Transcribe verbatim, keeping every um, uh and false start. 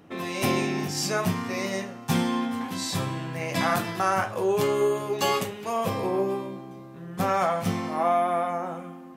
Something someday I might own.